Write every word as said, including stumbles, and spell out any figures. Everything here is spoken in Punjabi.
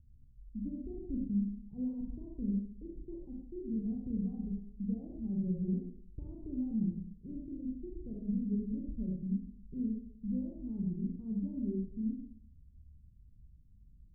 ਜੇਕਰ ਤੁਸੀਂ ਅਲਾਸਕਾ 'ਤੇ ਇੱਕ ਸੌ ਅੱਸੀ ਦਿਨਾਂ ਤੋਂ ਵੱਧ ਗੈਰ ਹਾਜ਼ਰ ਹੋ ਤਾਂ ਤੁਹਾਨੂੰ ਇਹ ਸੁਨਿਸ਼ਚਿਤ ਕਰਨ ਦੀ ਜ਼ਰੂਰਤ ਹੈ ਕਿ ਇਹ ਗੈਰ ਹਾਜ਼ਰੀ ਆਗਿਆਯੋਗ ਸੀ।